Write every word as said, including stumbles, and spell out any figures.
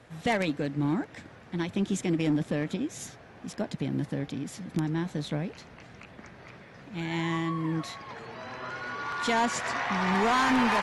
Very good mark. And I think he's going to be in the thirties. He's got to be in the thirties, if my math is right. And just run the